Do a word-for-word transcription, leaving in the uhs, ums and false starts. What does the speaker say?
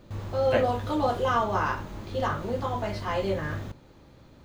เออรถก็รถเราอ่ะทีหลังไม่ต้องไปใช้เลยนะ